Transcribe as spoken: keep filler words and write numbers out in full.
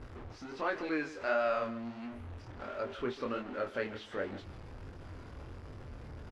So the title is um, a twist on a, a famous phrase.